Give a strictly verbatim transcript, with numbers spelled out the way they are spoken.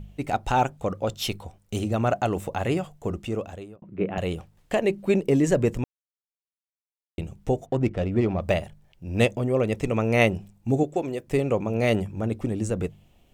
tarik apar kod ochiko e higa mar alufu ariyo kod piero ariyo gi ariyo. Kane Queen Elizabeth pok odhi kar yweyo maber, ne onyuolo nyithindo mang'eny. Moko kuom nyithindo mang'eny mane Queen Elizabeth